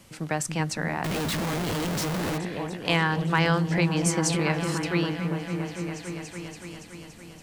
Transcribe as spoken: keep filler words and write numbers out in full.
from breast cancer at age forty-eight, and my own previous history of three